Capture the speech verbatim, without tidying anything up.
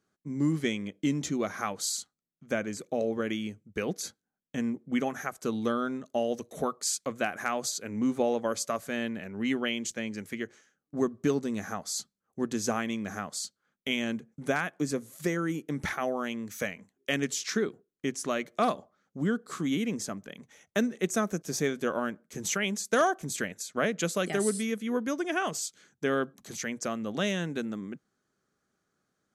moving into a house that is already built, and we don't have to learn all the quirks of that house and move all of our stuff in and rearrange things and figure. We're building a house. We're designing the house. And that is a very empowering thing. And it's true. It's like, oh, we're creating something. And it's not that to say that there aren't constraints. There are constraints, right? Just like yes. there would be if you were building a house. There are constraints on the land and the